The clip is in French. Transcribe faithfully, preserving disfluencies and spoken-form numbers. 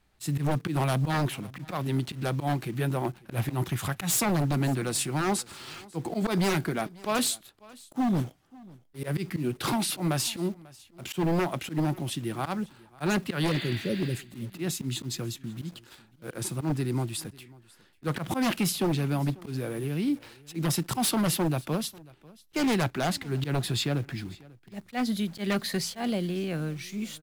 s'est développée dans la banque, sur la plupart des métiers de la banque, et bien dans, elle a fait une entrée fracassante dans le domaine de l'assurance. Donc on voit bien que la Poste couvre, et avec une transformation absolument, absolument considérable, à l'intérieur, encore une fois, de la fidélité à ses missions de service public, euh, un certain nombre d'éléments du statut. Donc la première question que j'avais envie de poser à Valérie, c'est que dans cette transformation de la Poste, quelle est la place que le dialogue social a pu jouer ? La place du dialogue social, elle est euh, juste